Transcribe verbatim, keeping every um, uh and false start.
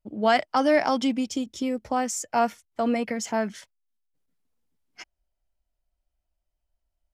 what other L G B T Q plus uh, filmmakers have